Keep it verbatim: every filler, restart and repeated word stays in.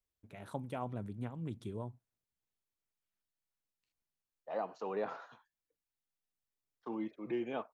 cả không cho ông làm việc nhóm thì chịu không? Để ông xui đi không? Xui xui đi nữa không?